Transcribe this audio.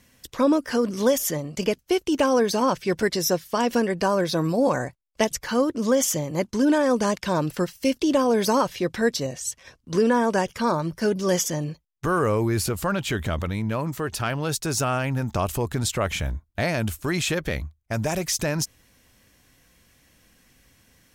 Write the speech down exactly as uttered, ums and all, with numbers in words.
Promo code LISTEN to get fifty dollars off your purchase of five hundred dollars or more. That's code LISTEN at Blue Nile dot com for fifty dollars off your purchase. Blue Nile dot com, code LISTEN. Burrow is a furniture company known for timeless design and thoughtful construction, and free shipping. And that extends